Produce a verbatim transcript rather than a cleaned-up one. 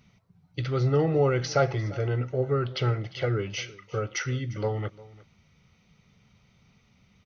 It was no more exciting than an overturned carriage or a tree blown apart.